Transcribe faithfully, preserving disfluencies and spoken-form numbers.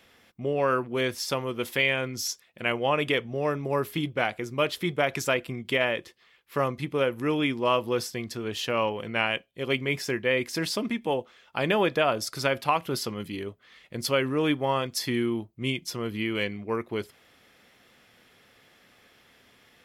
more with some of the fans, and I want to get more and more feedback, as much feedback as I can get from people that really love listening to the show and that it like makes their day. Because there's some people, I know it does, because I've talked with some of you. And so I really want to meet some of you and work with